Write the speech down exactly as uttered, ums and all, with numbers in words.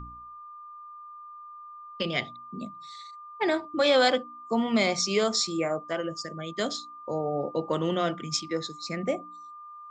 Genial, genial. Bueno, voy a ver cómo me decido si adoptar a los hermanitos o, o con uno al principio es suficiente.